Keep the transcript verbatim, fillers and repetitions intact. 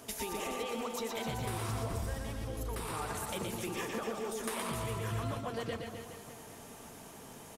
anything. They ain't watching anything. What's the name? Postcode? Nah, that's anything. Metal horse through anything. I'm not one of them.